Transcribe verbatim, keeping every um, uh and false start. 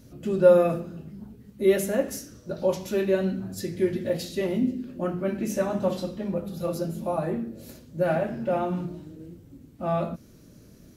to the A S X, the Australian Security Exchange, on twenty-seventh of September two thousand five, that um, uh,